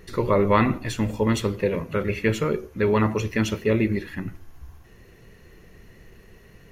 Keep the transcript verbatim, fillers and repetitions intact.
Francisco Galván es un joven soltero, religioso, de buena posición social y virgen.